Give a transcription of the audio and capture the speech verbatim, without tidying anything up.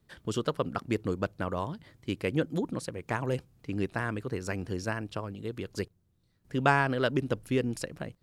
một số tác phẩm đặc biệt nổi bật nào đó thì cái nhuận bút nó sẽ phải cao lên thì người ta mới có thể dành thời gian cho những cái việc dịch. Thứ ba nữa là biên tập viên sẽ phải